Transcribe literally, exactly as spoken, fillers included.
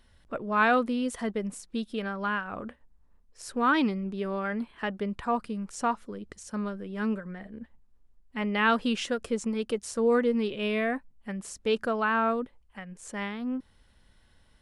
But while these had been speaking aloud, Swinenbjorn had been talking softly to some of the younger men. And now he shook his naked sword in the air, and spake aloud, and sang.